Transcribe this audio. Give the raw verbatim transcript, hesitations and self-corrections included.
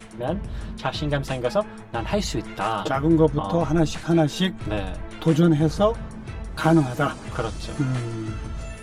자신감 생겨서 난 할 수 있다. 작은 것부터 어. 하나씩 하나씩 네. 도전해서 가능하다. 그렇죠. 음.